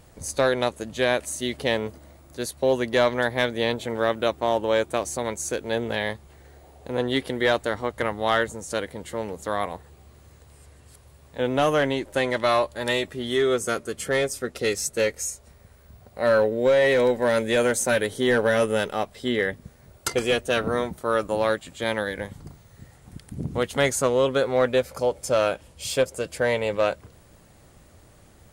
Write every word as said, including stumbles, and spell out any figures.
starting up the jets, you can just pull the governor, have the engine revved up all the way without someone sitting in there, and then you can be out there hooking up wires instead of controlling the throttle. And another neat thing about an A P U is that the transfer case sticks are way over on the other side of here rather than up here, because you have to have room for the larger generator, which makes it a little bit more difficult to shift the tranny, but